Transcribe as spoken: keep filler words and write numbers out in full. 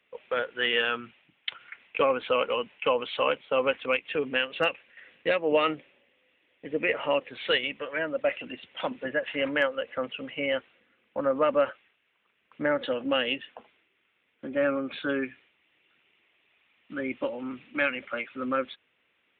at the um, driver's side or driver's side, so I've had to make two mounts up. The other one is a bit hard to see, but around the back of this pump there's actually a mount that comes from here on a rubber mount I've made, and down onto the bottom mounting plate for the motor.